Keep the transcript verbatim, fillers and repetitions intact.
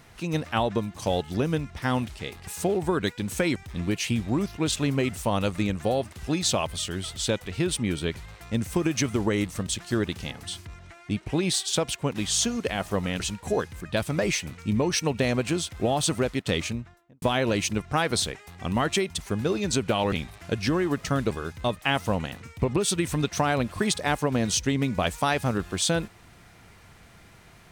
making an album called Lemon Pound Cake, Full Verdict in Favor, in which he ruthlessly made fun of the involved police officers set to his music and footage of the raid from security cams. The police subsequently sued Afroman in court for defamation, emotional damages, loss of reputation, and violation of privacy. On March eighth, for millions of dollars, a jury returned over of Afroman. Publicity from the trial increased Afroman's streaming by five hundred percent,